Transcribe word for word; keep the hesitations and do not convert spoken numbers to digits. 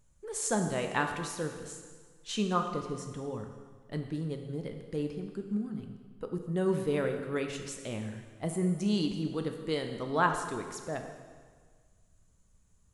The Sunday after service, she knocked at his door, and being admitted, bade him good morning, but with no very gracious air, as indeed he would have been the last to expect.